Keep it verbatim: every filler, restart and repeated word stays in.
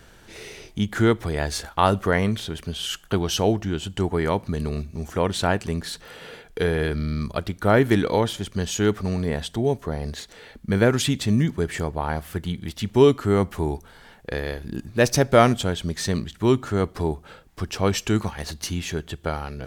I kører på jeres eget brand, så hvis man skriver sovedyr, så dukker I op med nogle, nogle flotte sitelinks. Øhm, og det gør I vel også, hvis man søger på nogle af jeres store brands. Men hvad vil du sige til en ny webshop-ejer? Fordi hvis de både kører på, øh, lad os tage børnetøj som eksempel, hvis de både kører på, på tøjstykker, altså t-shirt til børn,